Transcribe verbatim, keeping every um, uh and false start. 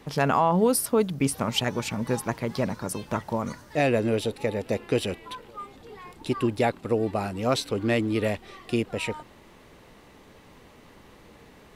ahhoz, hogy biztonságosan közlekedjenek az utakon. Ellenőrzött keretek között ki tudják próbálni azt, hogy mennyire képesek